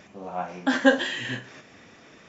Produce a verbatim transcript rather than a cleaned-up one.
Lies.